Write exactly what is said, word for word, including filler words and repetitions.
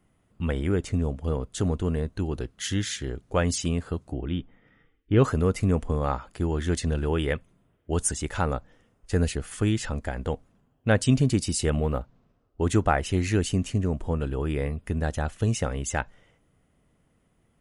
每一位听众朋友这么多年对我的支持、关心和鼓励，也有很多听众朋友啊给我热情的留言，我仔细看了，真的是非常感动。那今天这期节目呢，我就把一些热心听众朋友的留言跟大家分享一下。